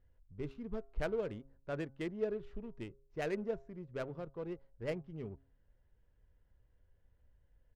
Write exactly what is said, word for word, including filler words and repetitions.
বেশিরভাগ খেলোয়াড়ই তাদের কেরিয়ারের শুরুতে চ্যালেঞ্জার সিরিজ ব্যবহার করে র্যাঙ্কিংয়ে উঠতে।